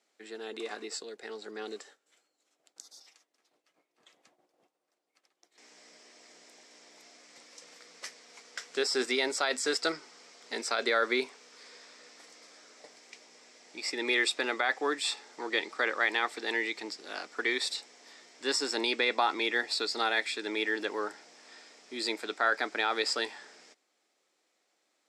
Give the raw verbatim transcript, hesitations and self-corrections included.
Gives you an idea how these solar panels are mounted. This is the inside system, inside the R V. You see the meter spinning backwards. We're getting credit right now for the energy uh, produced. This is an eBay bought meter, so it's not actually the meter that we're using for the power company, obviously.